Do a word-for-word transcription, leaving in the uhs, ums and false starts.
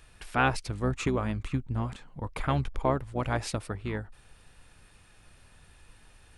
Fast to virtue I impute not, or count part of what I suffer here.